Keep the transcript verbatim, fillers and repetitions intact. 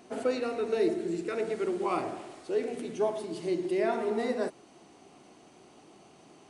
Feet underneath because he's going to give it away. So even if he drops his head down in there, that's